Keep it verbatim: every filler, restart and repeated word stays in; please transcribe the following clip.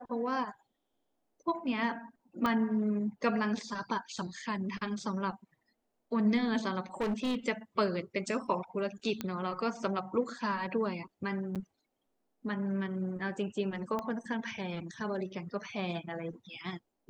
เพราะว่าพวกเนี้ยมันกำลังทรัพย์อะสำคัญทั้งสำหรับโอนเนอร์สำหรับคนที่จะเปิดเป็นเจ้าของธุรกิจเนาะแล้วก็สำหรับลูกค้าด้วยอะมันมันมันเอาจริงๆมันก็ค่อนข้างแพงค่าบริการก็แพงอะไรอย่างเงี้ย